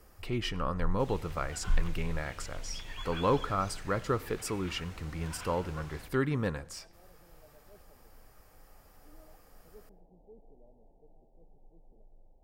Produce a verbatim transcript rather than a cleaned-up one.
on their mobile device and gain access. The low-cost retrofit solution can be installed in under thirty minutes.